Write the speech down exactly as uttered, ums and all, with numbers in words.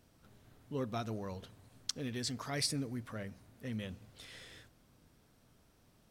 Lord, by the world. And it is in Christ's name that we pray. Amen.